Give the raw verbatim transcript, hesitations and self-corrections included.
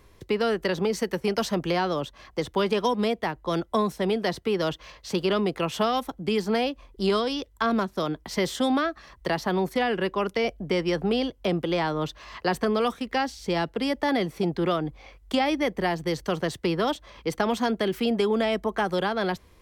Despido de tres mil setecientos empleados. Después llegó Meta con once mil despidos. Siguieron Microsoft, Disney y hoy Amazon se suma tras anunciar el recorte de diez mil empleados. Las tecnológicas se aprietan el cinturón. ¿Qué hay detrás de estos despidos? ¿Estamos ante el fin de una época dorada en las